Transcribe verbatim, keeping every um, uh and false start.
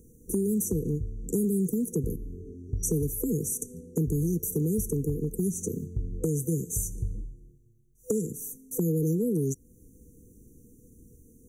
and uncertain and uncomfortable. So the first, and perhaps the most important question, is this. If, for whatever reason,